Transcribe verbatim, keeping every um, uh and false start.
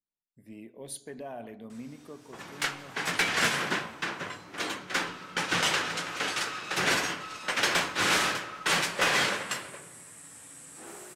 The Ospedale Domenico Cotugno